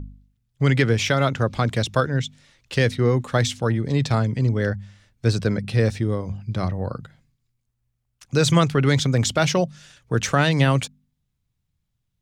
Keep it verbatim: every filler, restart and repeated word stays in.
I want to give a shout out to our podcast partners, K F U O, Christ for You, anytime, anywhere. Visit them at k f u o dot org. This month, we're doing something special. We're trying out